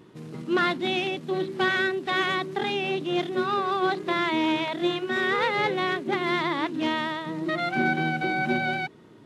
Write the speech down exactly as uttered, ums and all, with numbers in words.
Μαζί τους πάντα τριγυρνώ στα έρημα λαγάρια.